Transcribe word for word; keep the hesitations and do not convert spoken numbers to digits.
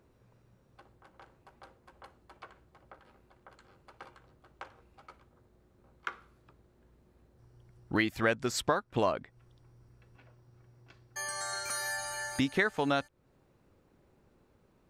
Rethread the spark plug. Be careful not